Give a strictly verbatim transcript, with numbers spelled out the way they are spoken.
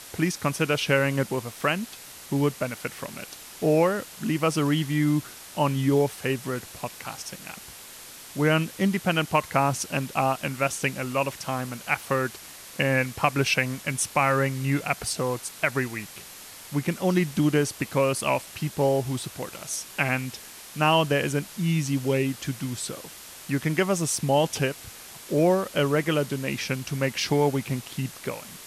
please consider sharing it with a friend who would benefit from it. Or leave us a review on your favorite podcasting app. We're an independent podcast and are investing a lot of time and effort in publishing inspiring new episodes every week. We can only do this because of people who support us. And now there is an easy way to do so. You can give us a small tip or a regular donation to make sure we can keep going.